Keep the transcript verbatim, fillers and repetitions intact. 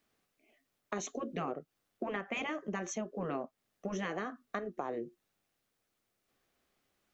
Escut d'or: una pera del seu color, posada en pal.